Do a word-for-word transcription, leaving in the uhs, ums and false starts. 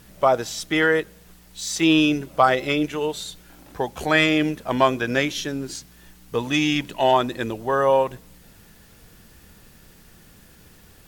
by the Spirit, seen by angels, proclaimed among the nations, believed on in the world,